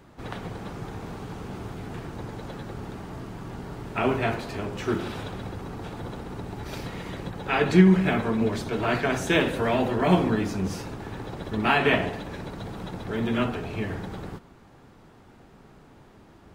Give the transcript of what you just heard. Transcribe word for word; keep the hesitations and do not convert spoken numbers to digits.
I would have to tell the truth. I do have remorse, but like I said, for all the wrong reasons. For my dad, for ending up in here.